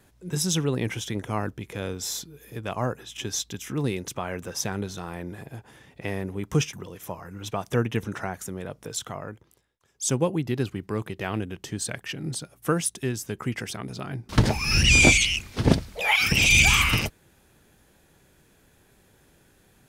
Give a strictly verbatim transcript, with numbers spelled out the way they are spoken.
This is a really interesting card because the art is just, it's really inspired the sound design, and we pushed it really far. There was about thirty different tracks that made up this card. So what we did is we broke it down into two sections. First is the creature sound design.